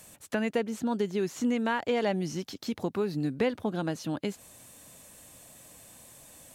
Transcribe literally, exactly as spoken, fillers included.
C'est un établissement dédié au cinéma et à la musique qui propose une belle programmation. Et